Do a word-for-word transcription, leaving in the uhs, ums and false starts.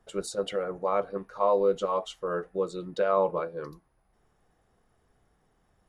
The Center at Wadham College, Oxford, was endowed by him.